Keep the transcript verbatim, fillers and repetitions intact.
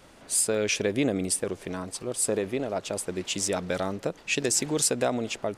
să își revină Ministerul Finanțelor, să revină la această decizie aberantă și, desigur, să dea municipalității